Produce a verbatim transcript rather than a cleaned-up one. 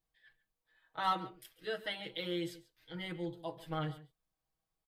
Um, the other thing is enabled optimized